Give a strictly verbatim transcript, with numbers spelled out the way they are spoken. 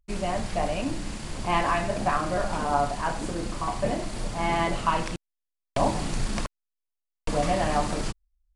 Suzanne Fenning, and I'm the founder of Absolute Confidence and High Heel Women, and I also